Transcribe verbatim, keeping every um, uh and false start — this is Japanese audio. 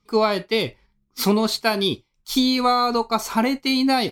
加えて、その下にキーワード化されていない